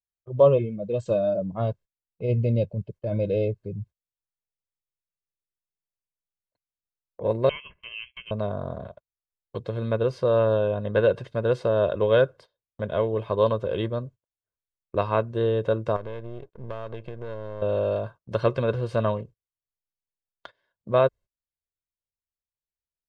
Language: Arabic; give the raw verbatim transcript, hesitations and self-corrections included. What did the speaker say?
أخبار المدرسة معاك؟ إيه الدنيا كنت بتعمل إيه كده؟ والله أنا كنت في المدرسة. يعني بدأت في مدرسة لغات من أول حضانة تقريبا لحد تالتة إعدادي. بعد كده دخلت مدرسة ثانوي. بعد